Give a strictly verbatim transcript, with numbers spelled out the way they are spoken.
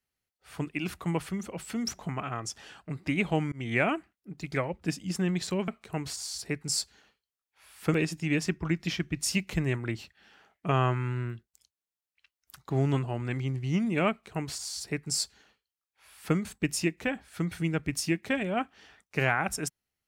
von elf Komma fünf auf fünf Komma eins. Und die haben mehr, und ich glaube, das ist nämlich so, hätten es diverse politische Bezirke nämlich ähm, gewonnen haben. Nämlich in Wien, ja, hätten es fünf Bezirke, fünf Wiener Bezirke, ja. Graz, es